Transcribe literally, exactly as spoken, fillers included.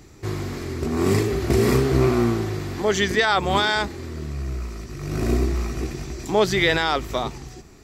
Mo ci siamo, eh? Mo sì che è in alfa.